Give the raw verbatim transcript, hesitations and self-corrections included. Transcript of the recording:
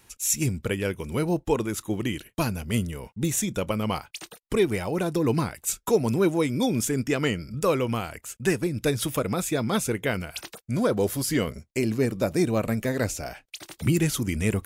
Siempre hay algo nuevo por descubrir. Panameño, visita Panamá. Pruebe ahora Dolomax, como nuevo en un centiamén. Dolomax, de venta en su farmacia más cercana. Nuevo Fusión, el verdadero arrancagrasa. Mire su dinero